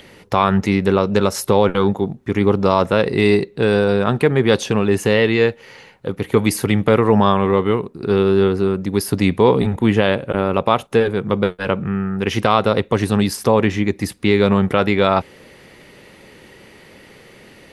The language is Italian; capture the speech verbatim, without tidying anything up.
tanti della, della storia comunque più ricordata e eh, anche a me piacciono le serie eh, perché ho visto l'Impero Romano proprio eh, di questo tipo in cui c'è eh, la parte vabbè, era, mh, recitata e poi ci sono gli storici che ti spiegano in pratica